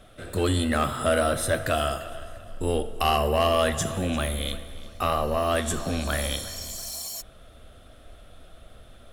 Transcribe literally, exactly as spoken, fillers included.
कोई ना हरा सका, वो आवाज हूँ मैं, आवाज हूँ मैं।